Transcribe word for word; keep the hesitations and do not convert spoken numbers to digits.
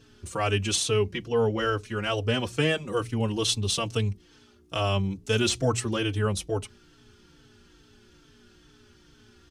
Friday, just so people are aware if you're an Alabama fan or if you want to listen to something um, that is sports related here on Sports.